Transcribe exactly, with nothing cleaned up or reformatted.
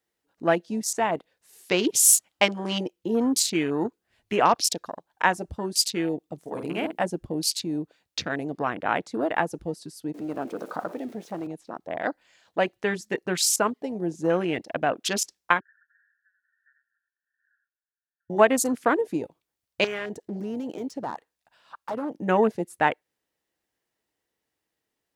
like you said, face and lean into the obstacle as opposed to avoiding it, as opposed to turning a blind eye to it, as opposed to sweeping it under the carpet and pretending it's not there. Like there's the, there's something resilient about just act- what is in front of you and leaning into that. I don't know if it's that